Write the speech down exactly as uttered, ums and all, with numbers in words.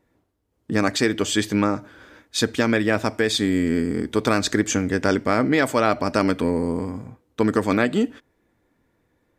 για να ξέρει το σύστημα σε ποια μεριά θα πέσει το transcription και τα λοιπά. Μία φορά πατάμε το, το μικροφωνάκι